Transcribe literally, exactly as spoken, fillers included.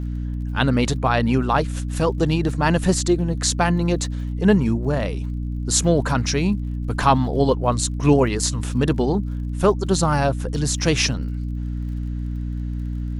animated by a new life, felt the need of manifesting and expanding it in a new way. The small country, become all at once glorious and formidable, felt the desire for illustration.